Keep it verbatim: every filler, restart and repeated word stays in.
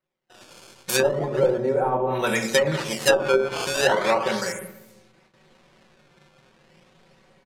Then enjoy the new album Living Things, except for Rock and Ring.